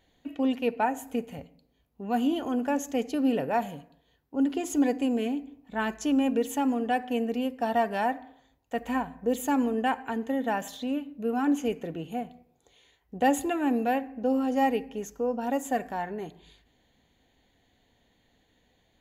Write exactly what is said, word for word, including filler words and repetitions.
पुल के पास स्थित है। वहीं उनका स्टैचू भी लगा है। उनकी स्मृति में रांची में बिरसा मुंडा केंद्रीय कारागार तथा बिरसा मुंडा अंतर्राष्ट्रीय विमान क्षेत्र भी है। दस नवंबर दो हज़ार इक्कीस को भारत सरकार ने